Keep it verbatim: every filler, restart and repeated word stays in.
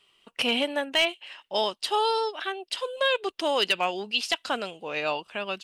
그렇게 했는데, 어, 처음, 한 첫날부터 이제 막 오기 시작하는 거예요. 그래가지고